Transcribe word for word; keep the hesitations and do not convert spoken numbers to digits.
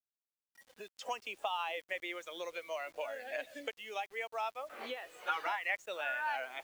twenty-five, maybe it was a little bit more important. But do you like Rio Bravo? Yes. All right, excellent. All right. All right.